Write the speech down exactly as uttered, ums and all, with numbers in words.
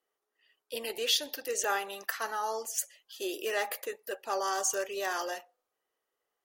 In addition to designing canals, he erected the Palazzo Reale.